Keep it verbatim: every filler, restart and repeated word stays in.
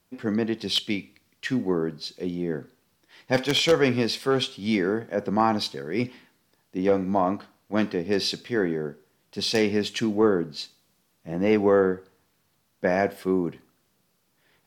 permitted to speak two words a year. After serving his first year at the monastery, the young monk went to his superior to say his two words, and they were bad food.